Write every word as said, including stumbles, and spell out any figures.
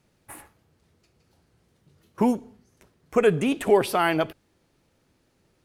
who put a detour sign up